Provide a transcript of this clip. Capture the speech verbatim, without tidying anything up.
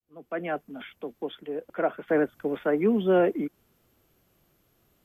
Ну, понятно, что после краха Советского Союза и